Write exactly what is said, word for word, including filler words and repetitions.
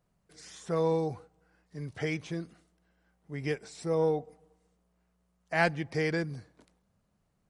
So impatient. We get so agitated.